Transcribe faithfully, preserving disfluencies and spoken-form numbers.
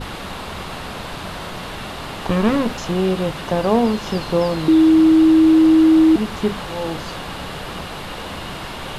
Вторая серия второго сезона Гравити Фолз.